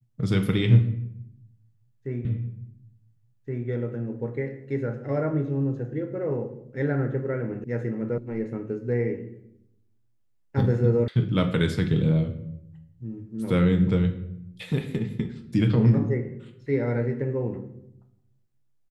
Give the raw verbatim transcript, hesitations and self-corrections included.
Se fría. Sí, sí, yo lo tengo, porque quizás ahora mismo no hace frío, pero en la noche probablemente, y así no me toco medias antes de, antes de dormir. La pereza que le da. Mm, no, Está bien, está bien. Tira uno. entonces, sí, ahora sí tengo uno.